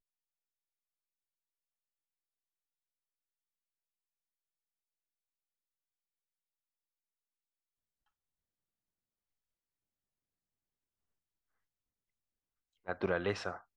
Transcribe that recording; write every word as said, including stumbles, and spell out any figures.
Naturaleza.